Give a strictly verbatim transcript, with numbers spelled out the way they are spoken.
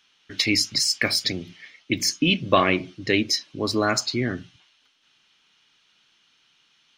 It tastes disgusting. Its eat-by date was last year.